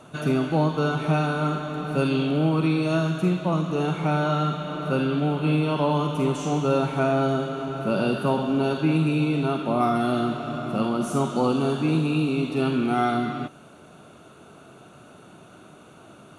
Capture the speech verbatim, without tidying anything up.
ضبحا فالموريات قدحا فالمغيرات صبحا فأثرن به نقعا فوسطن به جمعا